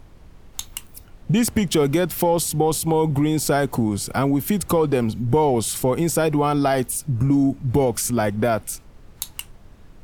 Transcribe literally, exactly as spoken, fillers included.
This picture get four small small green circles and we fit call them balls for inside one light blue box like that.